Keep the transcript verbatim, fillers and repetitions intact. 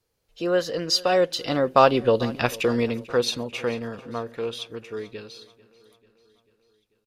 He was inspired to enter bodybuilding after meeting personal trainer Marcos Rodriguez.